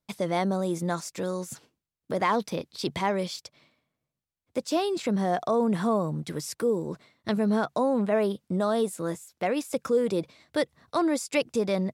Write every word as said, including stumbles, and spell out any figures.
breath of Emily's nostrils. Without it, she perished. The change from her own home to a school, and from her own very noiseless, very secluded, but unrestricted and